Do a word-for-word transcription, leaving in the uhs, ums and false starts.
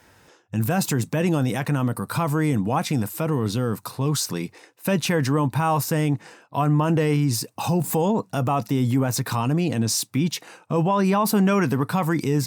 Investors betting on the economic recovery and watching the Federal Reserve closely. Fed Chair Jerome Powell saying on Monday he's hopeful about the U S economy in a speech, while he also noted the recovery is